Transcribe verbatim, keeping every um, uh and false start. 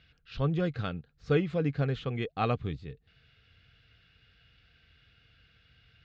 সঞ্জয় খান, সইফ আলী খানের সঙ্গে আলাপ হয়েছে।